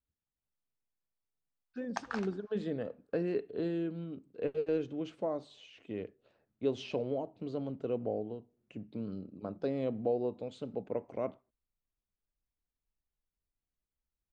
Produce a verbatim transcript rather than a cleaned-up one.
Sim, sim, mas imagina, é- é- é as duas faces, que é, eles são ótimos a manter a bola, tipo, mantêm a bola, estão sempre a procurar.